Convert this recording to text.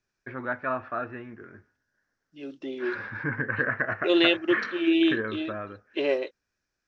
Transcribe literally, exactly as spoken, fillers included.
Jogar aquela fase ainda, né? Meu Deus. Eu lembro que... eu, é,